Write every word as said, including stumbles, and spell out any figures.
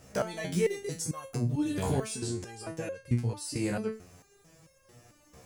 I mean, I get it. It's not the wooded courses and things like that that people see in other